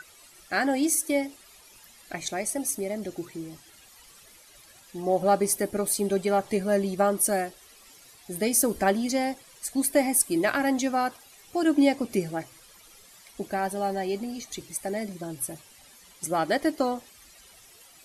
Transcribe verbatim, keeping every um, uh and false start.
Ano, jistě. A šla jsem směrem do kuchyně. Mohla byste prosím dodělat tyhle lívance? Zde jsou talíře, zkuste hezky naaranžovat, podobně jako tyhle. Ukázala na jedny již přichystané lívance. Zvládnete to?